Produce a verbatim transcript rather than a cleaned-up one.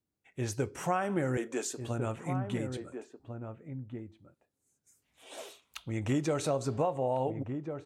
is the primary discipline, the of, primary engagement. discipline of engagement. We engage ourselves above all. We engage our